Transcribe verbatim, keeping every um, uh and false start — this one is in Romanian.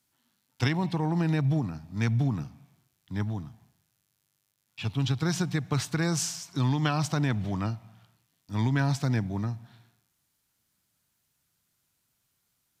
Trăim într-o lume nebună, nebună, nebună. Și atunci trebuie să te păstrezi în lumea asta nebună, în lumea asta nebună,